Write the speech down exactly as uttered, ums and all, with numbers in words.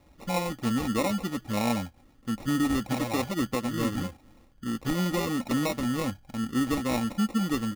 하고는 열한 시부터 공부를 계속 하고 있다고 해요. 그 당분간 웬만하면요, 한 의자가 한 삼천 개 정도